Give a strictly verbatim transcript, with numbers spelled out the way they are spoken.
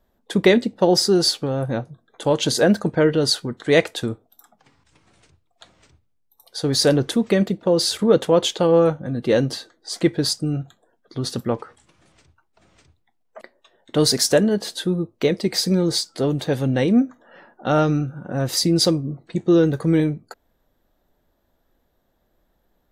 two game-tick pulses where yeah, torches and comparators would react to. So we send a two game-tick pulse through a torch tower, and at the end, ski piston would lose the block. Those extended two game-tick signals don't have a name. Um, I've seen some people in the community